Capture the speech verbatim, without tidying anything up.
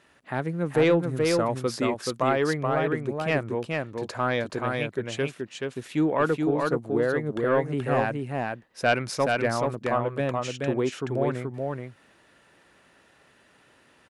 Having availed Having himself, himself of the expiring light of the candle, candle to tie up in a handkerchief, handkerchief the few articles, few articles of wearing of apparel he had, he had, sat himself, sat himself down, down upon, a bench upon a bench to wait for, to morning. Wait for morning.